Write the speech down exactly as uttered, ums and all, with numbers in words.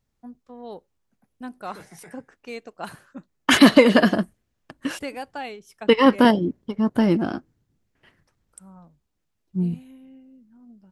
本当なんか四角形とか手堅い四角手形堅い、手堅いな。か、えー、うん。なんだ